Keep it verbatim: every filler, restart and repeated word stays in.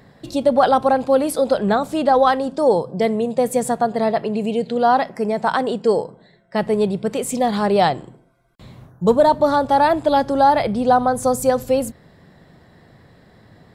Kita buat laporan polis untuk nafi dakwaan itu dan minta siasatan terhadap individu tular kenyataan itu, katanya di petik Sinar Harian. Beberapa hantaran telah tular di laman sosial Facebook